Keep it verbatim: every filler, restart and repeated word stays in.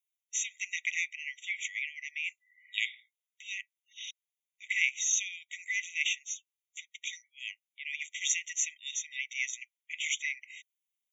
something that could happen in our future, you know what I mean? But, okay, so congratulations for part one. You know, you've presented some awesome ideas and interesting